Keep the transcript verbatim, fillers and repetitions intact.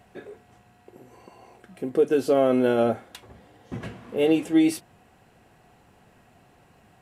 You can put this on uh, any three